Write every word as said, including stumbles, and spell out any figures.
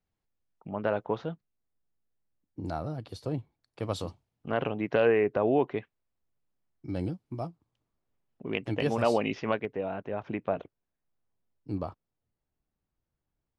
¿Cómo anda la cosa? Nada, aquí estoy. ¿Qué pasó? ¿Una rondita de tabú o qué? Venga, va. Muy bien, te tengo una Empiezas. buenísima que te va, te va a flipar. Va.